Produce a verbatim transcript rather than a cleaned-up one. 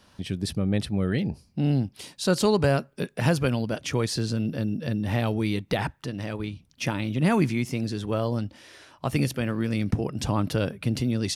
of this momentum we're in. Mm. So it's all about, it has been all about choices and, and, and how we adapt and how we change and how we view things as well. And I think it's been a really important time to continually